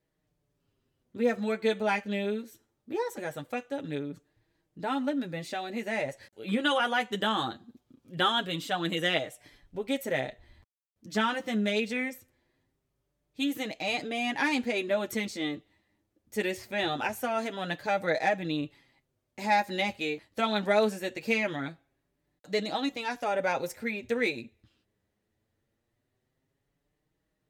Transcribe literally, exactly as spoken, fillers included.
We have more good black news. We also got some fucked up news. Don Lemon been showing his ass. You know I like the Don. Don been showing his ass. We'll get to that. Jonathan Majors. He's an Ant-Man. I ain't paid no attention to this film. I saw him on the cover of Ebony, half naked, throwing roses at the camera. Then the only thing I thought about was Creed three.